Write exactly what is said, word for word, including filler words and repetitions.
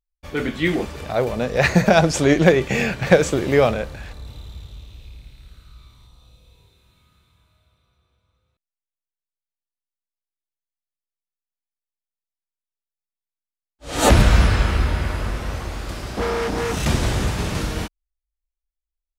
No, but you want it. I want it, yeah, absolutely. Absolutely want it.